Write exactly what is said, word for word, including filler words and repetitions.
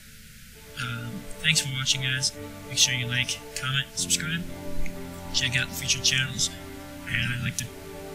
Um, thanks for watching, guys. Make sure you like, comment, subscribe. Check out the featured channels. And I'd like to